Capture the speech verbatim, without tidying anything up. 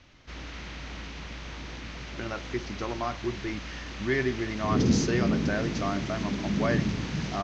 Around that fifty dollar mark would be really, really nice to see on that daily time frame. I'm, I'm waiting